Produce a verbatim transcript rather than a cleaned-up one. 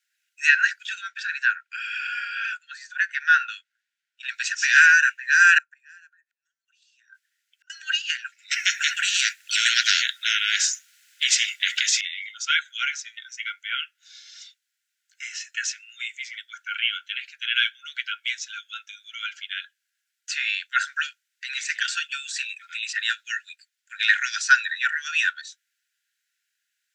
Y de la nada escuché cómo empecé a gritar, ¡ah! Como si estuviera quemando. Y le empecé a pegar, a pegar, a pegar, a pegar. No moría. No moría, loco. No moría. Y me mataba. No, no, es... Y sí, es que si no sabes jugar ese, ese campeón, eh, se te hace muy difícil y cuesta arriba. Tenés que tener alguno que también se le aguante duro al final. Sí, por ejemplo, en ese caso yo utilizaría Warwick, porque le roba sangre, ya roba vida, pues.